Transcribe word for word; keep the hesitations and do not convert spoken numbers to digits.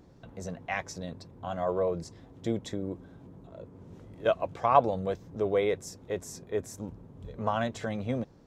is an accident on our roads due to uh, a problem with the way it's it's it's monitoring humans.